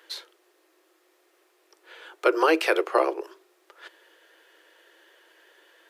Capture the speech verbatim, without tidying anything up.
But Mike had a problem.